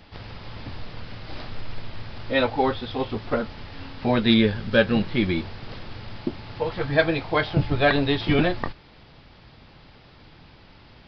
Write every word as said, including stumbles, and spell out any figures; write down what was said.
And of course it's also prepped for the bedroom T V. Folks, if you have any questions regarding this unit,